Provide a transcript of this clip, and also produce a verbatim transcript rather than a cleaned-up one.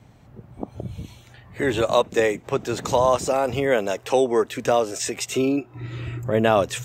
Here's an update. Put this cloth on here in October two thousand sixteen. Right now it's